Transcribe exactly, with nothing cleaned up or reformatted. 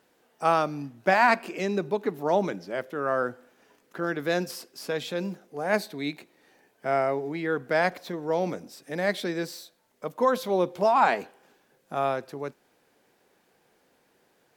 Um, back in the book of Romans, after our current events session last week, uh, we are back to Romans. And actually this, of course, will apply uh, to what